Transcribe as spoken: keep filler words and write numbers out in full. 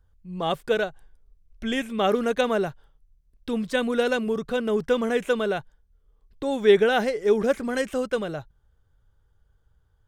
माफ करा, प्लीज मारू नका मला. तुमच्या मुलाला मूर्ख नव्हतं म्हणायचं मला. तो वेगळा आहे एवढंच म्हणायचं होतं मला.